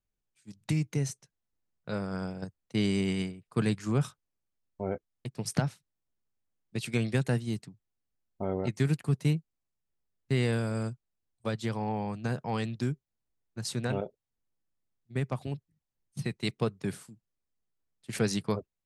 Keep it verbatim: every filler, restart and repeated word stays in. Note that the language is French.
tu détestes euh, tes collègues joueurs Ouais, et ton staff, mais tu gagnes bien ta vie et tout. ouais, ouais. Et de l'autre côté, t'es, euh, on va dire en, na- en N deux national, Ouais. mais par contre, c'est tes potes de fou. Tu choisis quoi?